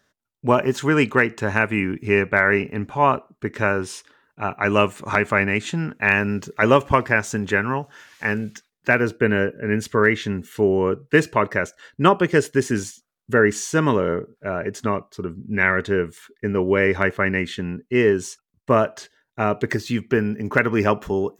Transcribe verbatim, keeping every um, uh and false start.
Well, it's really great to have you here, Barry, in part because uh, I love Hi-Fi Nation and I love podcasts in general. And that has been a, an inspiration for this podcast, not because this is very similar. Uh, it's not sort of narrative in the way Hi-Fi Nation is, but uh, because you've been incredibly helpful